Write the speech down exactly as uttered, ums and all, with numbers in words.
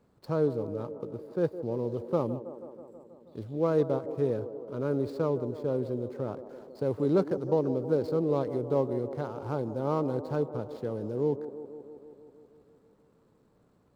toes on that, but the fifth one, or the thumb, is way back here and only seldom shows in the track. So if we look at the bottom of this, unlike your dog or your cat at home, there are no toe pads showing. They're all